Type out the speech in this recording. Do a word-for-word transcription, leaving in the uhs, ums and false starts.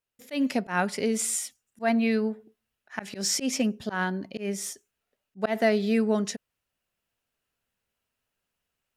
think about is when you have your seating plan is whether you want to